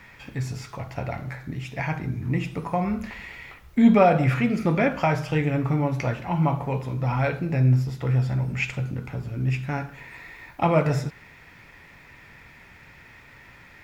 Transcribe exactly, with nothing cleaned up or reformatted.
ist es Gott sei Dank nicht. Er hat ihn nicht bekommen. Über die Friedensnobelpreisträgerin können wir uns gleich auch mal kurz unterhalten, denn es ist durchaus eine umstrittene Persönlichkeit. Aber das